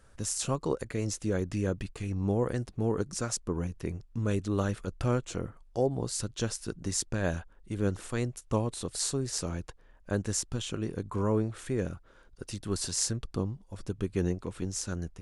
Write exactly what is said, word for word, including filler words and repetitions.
The struggle against the idea became more and more exasperating, made life a torture, almost suggested despair, even faint thoughts of suicide, and especially a growing fear that it was a symptom of the beginning of insanity.